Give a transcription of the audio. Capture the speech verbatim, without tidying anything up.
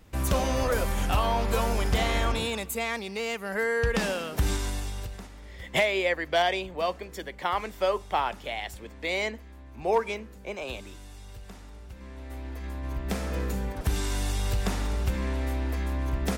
All going down in a town you never heard of. Hey everybody, welcome to the Common Folk Podcast with Ben, Morgan, and Andy.